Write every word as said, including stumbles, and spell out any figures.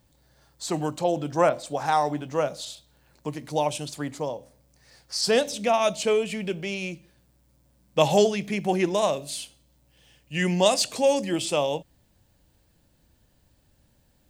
So we're told to dress. Well, how are we to dress? Look at Colossians three twelve. Since God chose you to be the holy people he loves, you must clothe yourselves